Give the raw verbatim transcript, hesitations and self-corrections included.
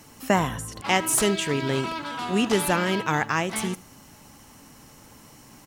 fast. At CenturyLink, we design our I T